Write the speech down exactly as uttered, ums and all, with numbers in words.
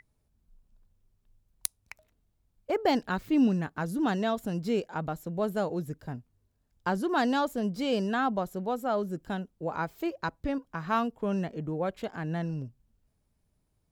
Eben afe mu na Azumah Nelson gyee abasobɔdze a odzi kan. Azumah Nelson gyee n'abasobɔdze a odzi kan wɔ afe apem ahankron na eduowɔtwe anan mu.